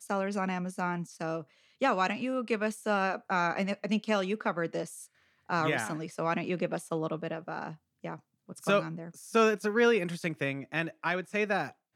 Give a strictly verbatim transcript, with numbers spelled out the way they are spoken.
sellers on Amazon. So yeah, why don't you give us, uh, uh, I, th- I think, Cale, you covered this uh, yeah. recently. So why don't you give us a little bit of, uh, yeah, what's going so, on there? So it's a really interesting thing. And I would say that